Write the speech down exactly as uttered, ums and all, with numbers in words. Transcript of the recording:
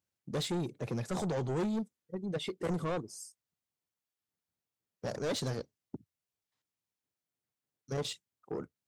ده شيء، لكن انك تاخد عضويه دي ده شيء تاني خالص. لا، ماشي ده. ماشي قول.